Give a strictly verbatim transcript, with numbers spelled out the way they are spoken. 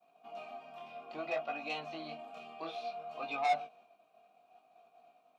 क्योंकि प्रेगनेंसी उस वजूहात